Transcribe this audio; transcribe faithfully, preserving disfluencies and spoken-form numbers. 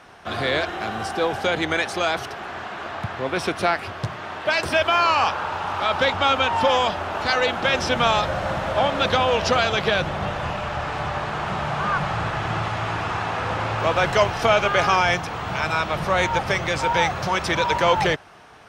Here, and there's still thirty minutes left. Well, this attack... Benzema! A big moment for Karim Benzema on the goal trail again. Well, they've gone further behind, and I'm afraid the fingers are being pointed at the goalkeeper.